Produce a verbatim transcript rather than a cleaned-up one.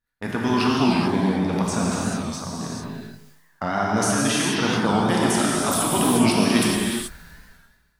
Это был уже хуже для пациента, на самом деле. А на следующее утро, когда он пятница, а в субботу ему нужно уезжать.